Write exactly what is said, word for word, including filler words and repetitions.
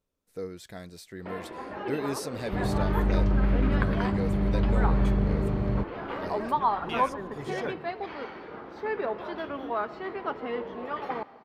those kinds of streamers, there is some heavy stuff that, you know, they go through that no one should go through. 엄마가 너는 실비 빼고도 실비 없이 들은 거야. 실비가 제일 중요한 거.